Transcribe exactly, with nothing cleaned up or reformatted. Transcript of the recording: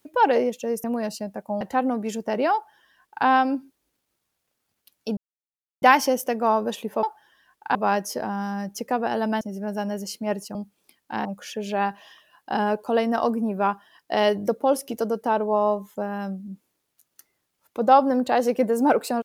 pory jeszcze zajmuję się taką czarną biżuterią um, i da się z tego wyszlifować e, ciekawe elementy związane ze śmiercią, e, krzyże, e, kolejne ogniwa. E, do Polski to dotarło w, w podobnym czasie, kiedy zmarł książę